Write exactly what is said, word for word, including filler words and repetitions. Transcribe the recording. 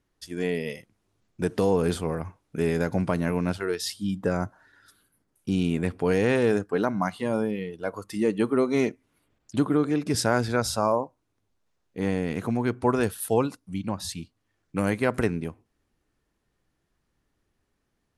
así de, de todo eso, ¿verdad? De, de acompañar con una cervecita. Y después, después la magia de la costilla. Yo creo que, yo creo que el que sabe hacer asado eh, es como que por default vino así. No es que aprendió.